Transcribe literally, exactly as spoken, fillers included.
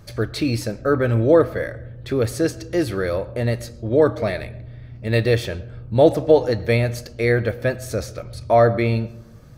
expertise in urban warfare to assist Israel in its war planning. In addition, multiple advanced air defense systems are being